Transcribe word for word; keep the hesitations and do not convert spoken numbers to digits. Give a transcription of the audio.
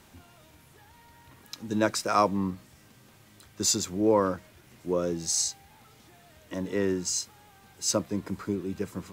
the next album, This Is War, was and is something completely different